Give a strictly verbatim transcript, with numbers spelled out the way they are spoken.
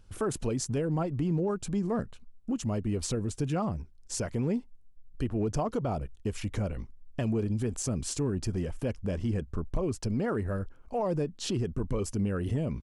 First place, there might be more to be learnt, which might be of service to John. Secondly, people would talk about it if she cut him, and would invent some story to the effect that he had proposed to marry her or that she had proposed to marry him.